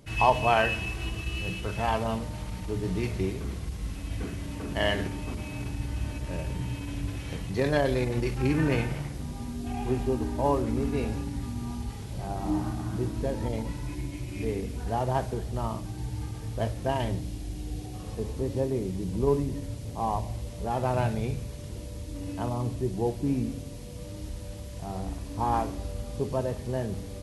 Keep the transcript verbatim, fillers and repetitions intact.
offered a prasadam to the deity, and uh, generally in the evening we should hold meeting uh, discussing the Radha Krishna pastimes, especially the glories of Radharani amongst the gopis, uh, are super excellent.